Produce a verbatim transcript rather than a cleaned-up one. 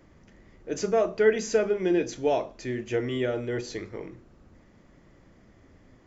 It's about thirty-seven minutes walk to Jamiyah Nursing Home.